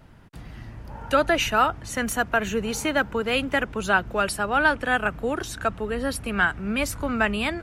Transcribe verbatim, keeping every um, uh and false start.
Tot això sense perjudici de poder interposar qualsevol altre recurs que pogués estimar més convenient